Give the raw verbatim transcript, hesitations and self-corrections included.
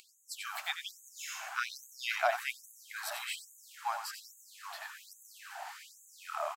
I think organization wants to uh,